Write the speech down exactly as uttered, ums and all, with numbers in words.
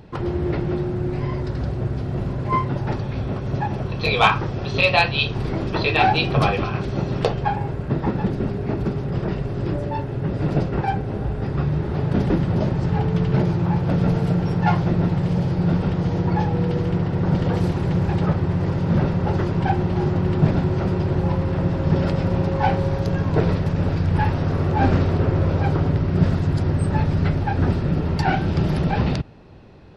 次は伊勢谷伊勢谷に停まります。